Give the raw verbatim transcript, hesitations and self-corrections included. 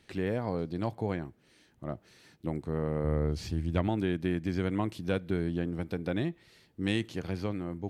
nucléaire euh, des Nord-Coréens. Voilà. Donc euh, c'est évidemment des, des, des événements qui datent d'il y a une vingtaine d'années, mais qui résonnent beaucoup